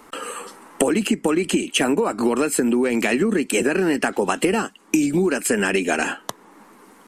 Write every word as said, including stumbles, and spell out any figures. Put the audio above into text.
Poliki-poliki txangoak gordetzen duen gailurrik ederrenetako batera inguratzen ari gara.